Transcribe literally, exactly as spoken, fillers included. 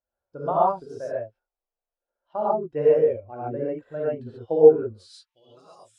The Master said, "How dare I lay claim to holiness or love?